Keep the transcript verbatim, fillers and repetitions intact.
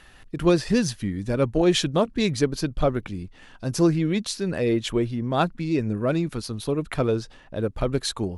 It was his view that a boy should not be exhibited publicly until he reached an age where he might be in the running for some sort of colours at a public school.